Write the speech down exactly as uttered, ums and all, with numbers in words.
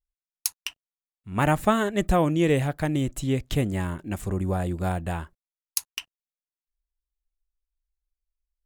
Maraba nĩ taũni ĩrĩa ĩhakanĩtie Kenya na bũrũri wa Uganda.